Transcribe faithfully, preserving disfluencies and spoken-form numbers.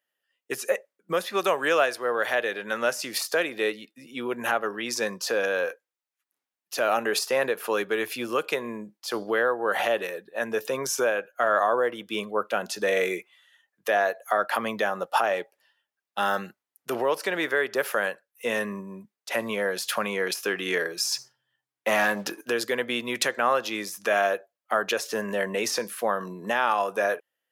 it's most people don't realize where we're headed, and unless you've studied it, you, you wouldn't have a reason to to understand it fully. But if you look into where we're headed and the things that are already being worked on today that are coming down the pipe, um, the world's going to be very different in ten years, twenty years, thirty years. And there's going to be new technologies that are just in their nascent form now that